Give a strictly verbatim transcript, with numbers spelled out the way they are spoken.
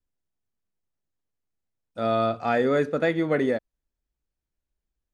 IOS पता है क्यों बढ़िया है?